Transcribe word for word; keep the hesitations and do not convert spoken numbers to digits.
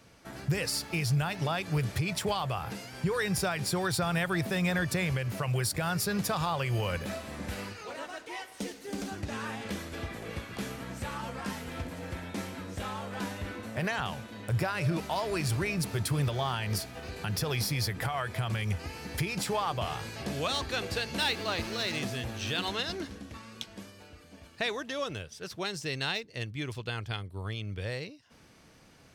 This is Nightlight with Pete Schwaba, your inside source on everything entertainment from Wisconsin to Hollywood. Whatever gets you through the night, it's all right, it's all right. And now, a guy who always reads between the lines until he sees a car coming, Pete Schwaba. Welcome to Nightlight, ladies and gentlemen. Hey, we're doing this. It's Wednesday night in beautiful downtown Green Bay.